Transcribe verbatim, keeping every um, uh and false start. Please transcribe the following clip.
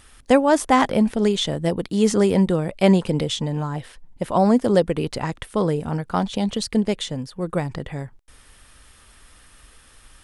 There was that in Felicia that would easily endure any condition in life, if only the liberty to act fully on her conscientious convictions were granted her.